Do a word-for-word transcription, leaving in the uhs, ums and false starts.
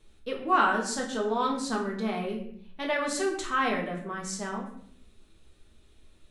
It was such a long summer day, and I was so tired of myself.